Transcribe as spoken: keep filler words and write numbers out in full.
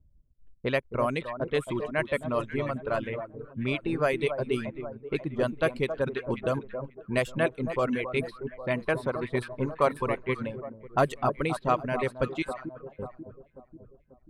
electronics ਅਤੇ ਸੂਚਨਾ technology ਮੰਤਰਾਲੇ ਮੀਟੀਵਾਈ ਦੇ ਅਧੀਨ ਇੱਕ ਜਨਤਕ ਖੇਤਰ ਦੇ ਉੱਦਮ ਨੈਸ਼ਨਲ ਇਨਫੋਰਮੈਟਿਕਸ ਸੈਂਟਰ ਸਰਵਿਸਿਜ਼ ਇਨਕਾਰਪੋਰੇਟਿਡ ਨੇ ਅੱਜ ਆਪਣੀ ਸਥਾਪਨਾ ਦੇ ਪੱਚੀ ਸਾਲ